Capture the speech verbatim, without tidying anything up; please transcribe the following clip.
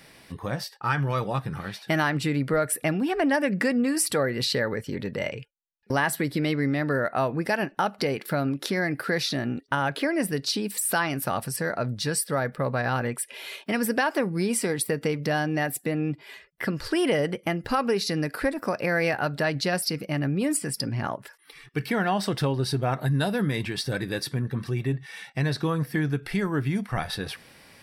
Quest. I'm Roy Walkenhorst. And I'm Judy Brooks. And we have another good news story to share with you today. Last week, you may remember, uh, we got an update from Kiran Krishnan. Uh, Kiran is the Chief Science Officer of Just Thrive Probiotics. And it was about the research that they've done that's been completed and published in the critical area of digestive and immune system health. But Kiran also told us about another major study that's been completed and is going through the peer review process.